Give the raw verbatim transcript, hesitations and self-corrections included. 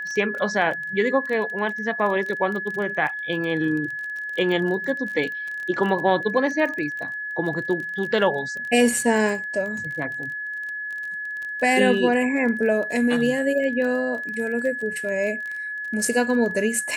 siempre, o sea, yo digo que un artista favorito es cuando tú puedes estar en el, en el mood que tú estés, y como cuando tú pones ese artista, como que tú, tú te lo gozas. Exacto. Exacto. Pero, Y, por ejemplo, en mi ajá, día a día yo, yo lo que escucho es música como triste.